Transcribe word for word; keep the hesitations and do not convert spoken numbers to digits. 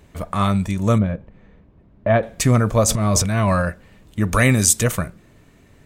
on the limit at two hundred plus miles an hour, your brain is different.